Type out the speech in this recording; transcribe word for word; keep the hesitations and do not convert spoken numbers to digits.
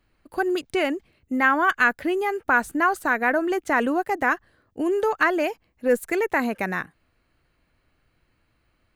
ᱡᱚᱠᱷᱚᱱ ᱢᱤᱫᱴᱟᱝ ᱱᱟᱶᱟ ᱟᱹᱠᱷᱨᱤᱧᱟᱱ ᱯᱟᱥᱱᱟᱣ ᱥᱟᱜᱟᱲᱚᱢ ᱞᱮ ᱪᱟᱹᱞᱩ ᱟᱠᱟᱫᱟ ᱩᱱᱫᱚ ᱟᱞᱮ ᱨᱟᱹᱥᱠᱟᱹ ᱞᱮ ᱛᱟᱦᱮᱸ ᱠᱟᱱᱟ ᱾